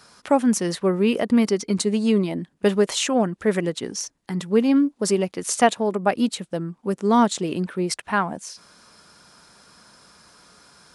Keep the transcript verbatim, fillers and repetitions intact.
Provinces were readmitted into the Union, but with shorn privileges, and William was elected stadtholder by each of them with largely increased powers.